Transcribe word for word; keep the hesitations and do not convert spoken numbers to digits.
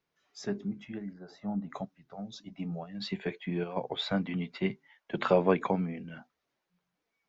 Cette mutualisation des compétences et des moyens s'effectuera au sein d'unités de travail communes.